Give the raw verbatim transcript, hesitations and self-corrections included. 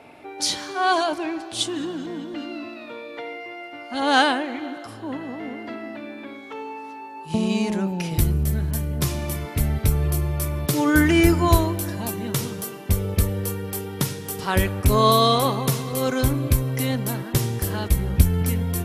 잡을 줄 알고 이렇게 날 울리고 가면 발걸음 꽤나 가볍게